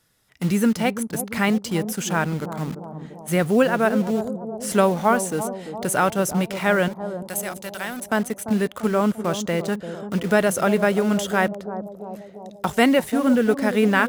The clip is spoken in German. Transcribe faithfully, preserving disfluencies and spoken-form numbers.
In diesem Text ist kein Tier zu Schaden gekommen. Sehr wohl aber im Buch Slow Horses des Autors Mick Herron, das er auf der dreiundzwanzigsten Lit Cologne vorstellte und über das Oliver Jungen schreibt: Auch wenn der führende Le Carré nach